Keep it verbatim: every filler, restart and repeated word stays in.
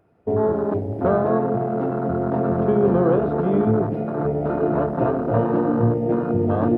Come to my rescue. Come